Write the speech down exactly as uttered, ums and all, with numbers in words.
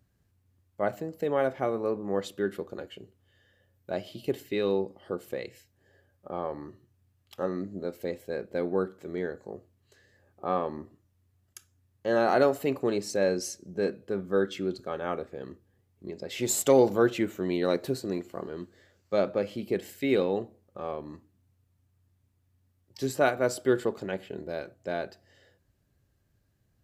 But I think they might have had a little bit more spiritual connection, that he could feel her faith, um, and the faith that, that worked the miracle. Um, and I, I don't think when he says that the virtue has gone out of him, it means like, she stole virtue from me, or like took something from him. But but he could feel um, just that, that spiritual connection, that that